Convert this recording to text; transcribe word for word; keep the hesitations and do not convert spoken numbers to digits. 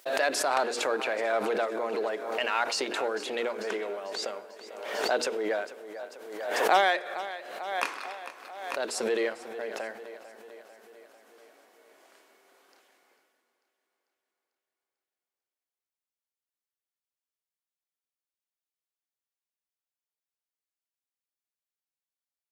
That's the hottest torch I have without going to like an oxy torch, and they don't video well, so that's what we got. All right, all right, all right, all right. That's the video right there.